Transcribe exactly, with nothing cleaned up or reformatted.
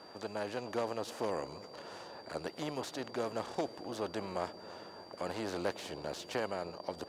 of the Nigerian Governors Forum and the Imo State Governor Hope Uzodimma on his election as chairman of the